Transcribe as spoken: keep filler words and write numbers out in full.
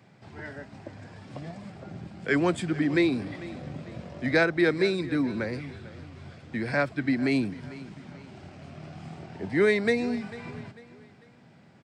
They want you to be mean. You got to be a mean dude, man. You have to be mean. If you ain't mean,